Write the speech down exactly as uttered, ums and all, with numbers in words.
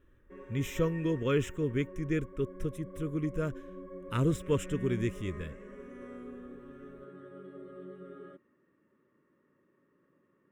নিঃসঙ্গ বয়স্ক ব্যক্তিদের তথ্যচিত্রগুলি তা আরো স্পষ্ট করে দেখিয়ে দেয়।